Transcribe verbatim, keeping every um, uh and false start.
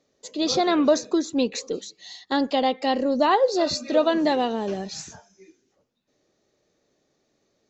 Creixen en boscos mixtos, encara que rodals es troben de vegades.